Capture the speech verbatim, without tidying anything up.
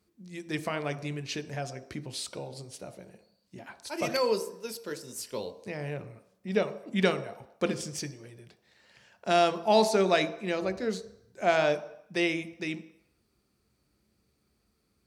you, they find like demon shit and has like people's skulls and stuff in it. Yeah. How do you know it was this person's skull? Yeah, I don't know. You don't. You don't know, but it's insinuated. Um, also, like you know, like there's uh, they they